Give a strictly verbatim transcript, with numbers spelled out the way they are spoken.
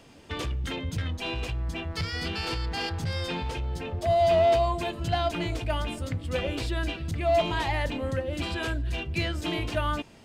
Oh, with loving concentration, you're my admiration, gives me con